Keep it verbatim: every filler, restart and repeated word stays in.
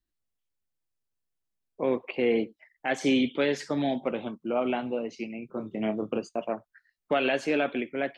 Ok, así pues como por ejemplo hablando de cine y continuando por esta rama, ¿cuál ha sido la película